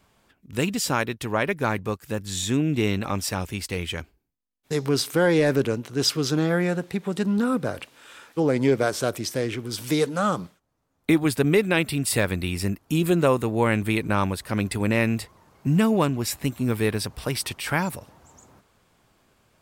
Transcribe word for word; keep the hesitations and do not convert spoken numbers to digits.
They decided to write a guidebook that zoomed in on Southeast Asia. It was very evident that this was an area that people didn't know about. All they knew about Southeast Asia was Vietnam. It was the mid nineteen seventies, and even though the war in Vietnam was coming to an end, no one was thinking of it as a place to travel.